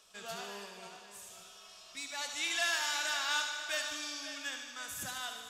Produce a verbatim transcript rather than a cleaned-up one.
بی بدیل عرب بدون مثل